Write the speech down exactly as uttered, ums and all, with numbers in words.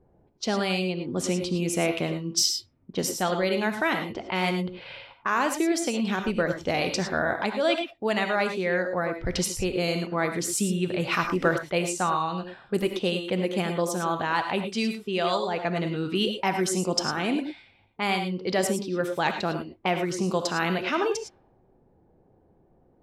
chilling and listening to music and just celebrating our friend. And as we were singing happy birthday to her, I feel like whenever I hear or I participate in or I receive a happy birthday song with the cake and the candles and all that, I do feel like I'm in a movie every single time. And it does make you reflect on every single time. Like, how many